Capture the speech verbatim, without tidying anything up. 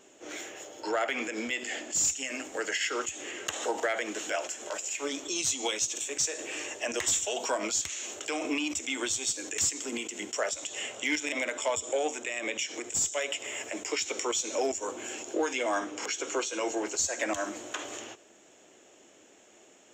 grabbing the mid skin or the shirt, or grabbing the belt are three easy ways to fix it. And those fulcrums don't need to be resistant. They simply need to be present. Usually I'm going to cause all the damage with the spike and push the person over, or the arm, push the person over with the second arm.